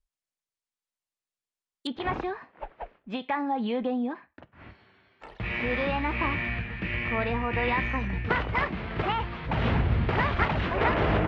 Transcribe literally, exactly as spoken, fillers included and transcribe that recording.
行きましょう。時間は有限よ。震えなさい。これほど厄介な。